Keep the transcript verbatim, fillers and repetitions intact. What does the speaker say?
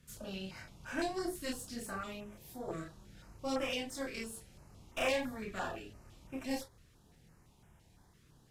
say, who was this designed for? Well, the answer is everybody, because